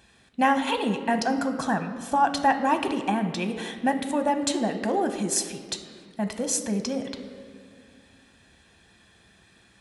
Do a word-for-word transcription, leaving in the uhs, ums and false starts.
Now Henny and Uncle Clem thought that Raggedy Andy meant for them to let go of his feet, and this they did.